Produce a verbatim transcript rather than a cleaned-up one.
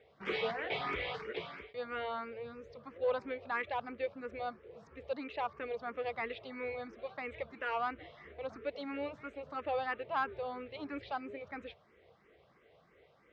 Wenn wir uns super froh, dass wir im Finale starten haben dürfen, dass wir es bis dorthin geschafft haben. Das war einfach eine geile Stimmung. Wir haben super Fans gehabt, die da waren. Wir haben ein super Team um uns, das uns darauf vorbereitet hat und die hinter uns gestanden sind das ganze Spiel.